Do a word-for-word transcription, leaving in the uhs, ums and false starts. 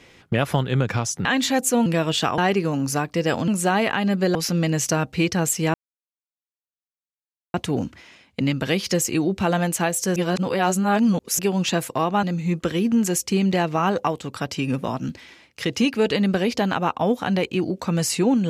Mehr von Imme Kasten. Einschätzung ungarischer Beleidigung, sagte der Un sei eine Außenminister Peter Szijjártó. In dem Bericht des E U-Parlaments heißt es, Regierungschef Orban im hybriden System der Wahlautokratie geworden. Kritik wird in dem Bericht dann aber auch an der E U-Kommission